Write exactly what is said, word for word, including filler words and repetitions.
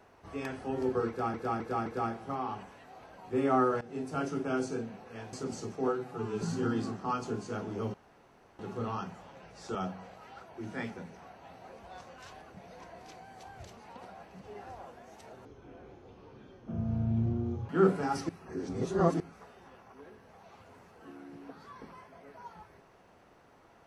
Dan Fogelberg dot com. They are in touch with us and, and some support for this series of concerts that we hope to put on. So we thank them. You're a fast guy.